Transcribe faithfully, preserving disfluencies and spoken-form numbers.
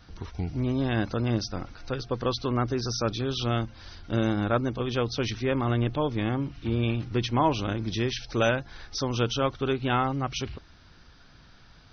Nie, nie, to nie jest tak. To jest po prostu na tej zasadzie, że y, radny powiedział coś wiem, ale nie powiem i być może gdzieś w tle są rzeczy, o których ja na przykład